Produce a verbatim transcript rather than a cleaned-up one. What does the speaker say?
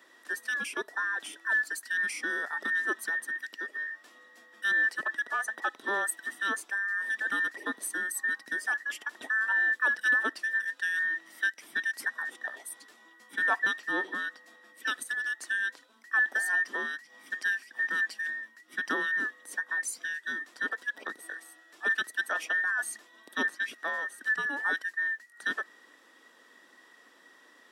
Systemische Quatsch, eine systemische Organisationsentwicklung. In Therapie-Pause-Podcast erfährst du, wie du deine Praxis mit gesunden Strukturen und innovativen Ideen fit für die Zukunft machst. Für noch mehr Klarheit, Flexibilität und Gesundheit für dich und dein Team, für deine zukunftsfähige Therapie-Praxis. Und jetzt geht's auch schon los. Ganz viel Spaß in deiner heutigen Therapie.